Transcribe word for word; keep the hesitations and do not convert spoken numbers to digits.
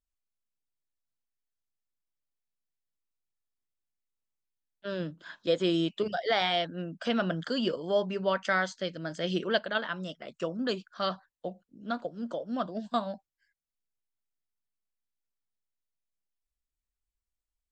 Ừm, vậy thì tôi nghĩ là ừm, khi mà mình cứ dựa vô Billboard Charts thì tụi mình sẽ hiểu là cái đó là âm nhạc đại chúng đi ha. Ủa, nó cũng cũng mà đúng không?